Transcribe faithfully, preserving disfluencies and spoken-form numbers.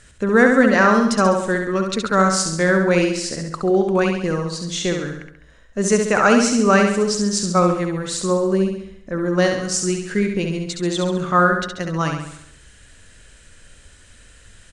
The Reverend Alan Telford looked across the bare wastes and cold white hills and shivered, as if the icy lifelessness about him were slowly and relentlessly creeping into his own heart and life.